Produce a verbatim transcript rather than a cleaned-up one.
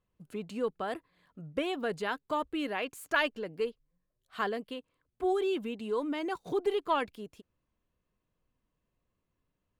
Video پر بے وجہ copy right strike لگ گئی، حالانکہ پوری ویڈیو میں نے خود ریکارڈ کی تھی۔